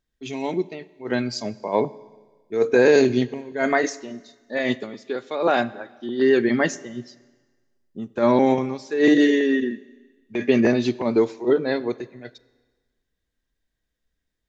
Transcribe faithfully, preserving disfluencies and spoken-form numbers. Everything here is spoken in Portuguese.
Depois de um longo tempo morando em São Paulo, eu até vim para um lugar mais quente. É, então, isso que eu ia falar, aqui é bem mais quente. Então, não sei, dependendo de quando eu for, né, eu vou ter que me acostumar.